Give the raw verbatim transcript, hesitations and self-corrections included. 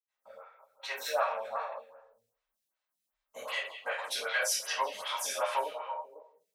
Ok, c'est là. Ok, bah écoute, merci Thibaut pour toutes ces infos.